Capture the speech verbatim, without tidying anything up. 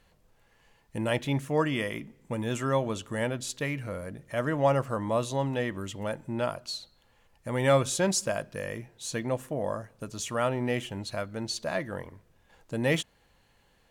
In nineteen forty-eight, when Israel was granted statehood, every one of her Muslim neighbors went nuts. And we know since that day, Signal four, that the surrounding nations have been staggering. The nation